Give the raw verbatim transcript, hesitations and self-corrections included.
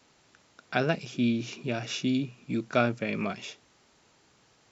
I like Hiyashi Chuka very much